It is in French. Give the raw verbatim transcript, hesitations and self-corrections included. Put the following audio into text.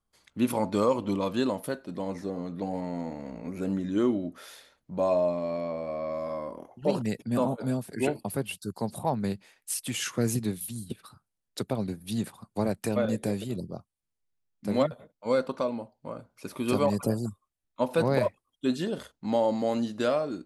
Vivre en dehors de la ville, en fait, dans un, dans un milieu où, bah, Oui, hors mais, mais, en, en mais en fait, je, fait, en fait, je te comprends, mais si tu choisis de vivre, je te parle de vivre, voilà, terminer ta ouais, vie là-bas. T'as ouais, vu? ouais, totalement, ouais, c'est ce que je veux. Terminer ta vie. En fait, bah, Ouais, pour te dire, mon, mon idéal,